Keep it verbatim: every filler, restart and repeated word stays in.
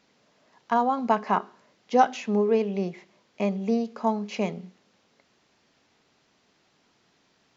Awang Bakar George Murray Reith and Lee Kong Chian